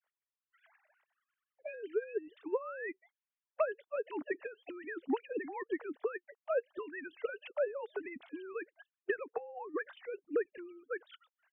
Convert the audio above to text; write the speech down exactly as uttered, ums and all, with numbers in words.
I, I don't think that's doing as much anymore because, like, I still need to stretch. I also need to, like, get a ball or, like, stretch, like, do, like,